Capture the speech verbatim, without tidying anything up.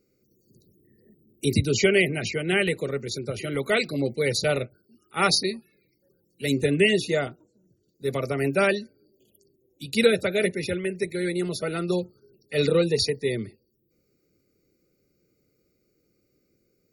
instituciones nacionales con representación local, como puede ser A C E, la Intendencia Departamental, y quiero destacar especialmente que hoy veníamos hablando el rol de C T M.